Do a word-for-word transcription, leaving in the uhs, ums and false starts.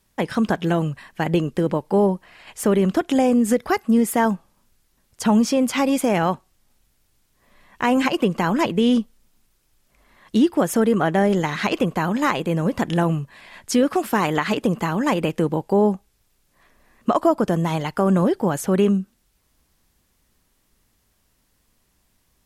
Phải không thật lòng và định từ bỏ cô. Sorim thốt lên dứt khoát như sau. 정신 차리세요. Anh hãy tỉnh táo lại đi. Ý của Sorim ở đây là hãy tỉnh táo lại để nói thật lòng, chứ không phải là hãy tỉnh táo lại để từ bỏ cô. Mẫu câu của tuần này là câu nối của Sorim.